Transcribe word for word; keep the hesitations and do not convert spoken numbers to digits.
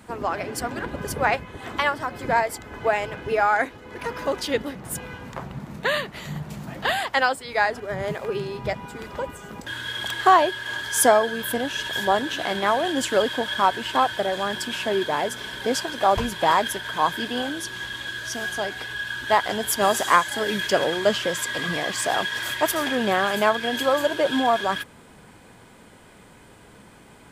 I'm vlogging, so I'm gonna put this away and I'll talk to you guys when we are, look how cold Jade looks. And I'll see you guys when we get to the place. Hi. So we finished lunch and now we're in this really cool coffee shop that I wanted to show you guys. They just have like all these bags of coffee beans. So it's like that, and it smells absolutely delicious in here. So that's what we're doing now, and now we're gonna do a little bit more of like